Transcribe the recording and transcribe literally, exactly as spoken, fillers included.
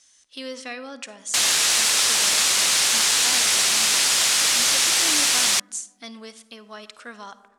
He was very well dressed, and with a white cravat.